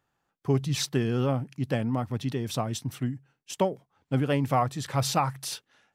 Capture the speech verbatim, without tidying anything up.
på de steder i Danmark, hvor de der F seksten fly står, når vi rent faktisk har sagt,